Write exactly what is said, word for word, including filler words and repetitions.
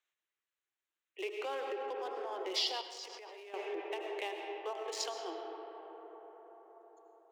L'école de commandement des chars supérieurs de Tachkent porte son nom.